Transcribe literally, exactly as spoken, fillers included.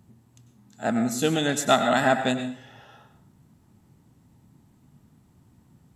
I'm assuming it's not going to happen.